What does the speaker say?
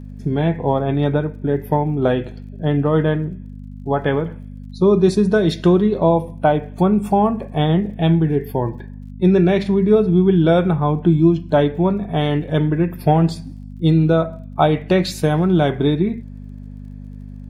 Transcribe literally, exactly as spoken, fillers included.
Mac or any other platform like Android and whatever. So this is the story of type one font and embedded font. In the next videos we will learn how to use type one and embedded fonts in the iText seven library.